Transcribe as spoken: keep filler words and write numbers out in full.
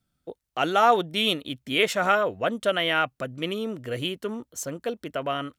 अल्लाउद्दीन् इत्येषः वञ्चनया पद्मिनीं ग्रहीतुं सङ्कल्पितवान् आसीत्।